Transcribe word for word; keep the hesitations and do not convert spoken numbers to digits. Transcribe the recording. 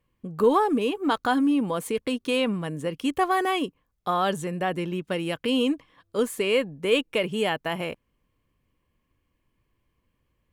گوا میں مقامی موسیقی کے منظر کی توانائی اور زندہ دلی پر یقین اسے دیکھ کر ہی آتا ہے۔